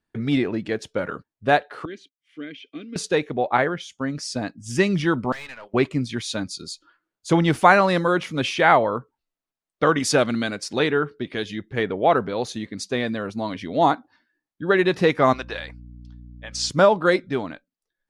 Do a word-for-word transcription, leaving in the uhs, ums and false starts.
immediately gets better. That crisp, fresh, unmistakable Irish Spring scent zings your brain and awakens your senses. So when you finally emerge from the shower thirty-seven minutes later, because you pay the water bill so you can stay in there as long as you want, you're ready to take on the day and smell great doing it.